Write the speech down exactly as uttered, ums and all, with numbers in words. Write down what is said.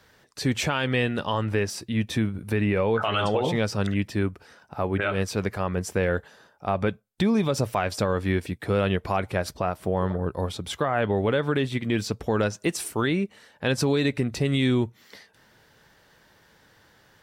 to chime in on this YouTube video. If comments you're not watching us on YouTube, uh, we yep. do answer the comments there. Uh, but do leave us a five-star review if you could on your podcast platform, or, or subscribe, or whatever it is you can do to support us. It's free, and it's a way to continue